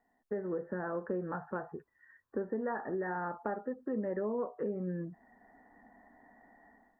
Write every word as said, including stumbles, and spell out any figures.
deshuesada, ok, más fácil. Entonces la, la partes primero en,